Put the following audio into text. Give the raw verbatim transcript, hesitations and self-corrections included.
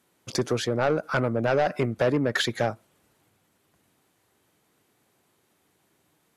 constitucional anomenada Imperi Mexicà.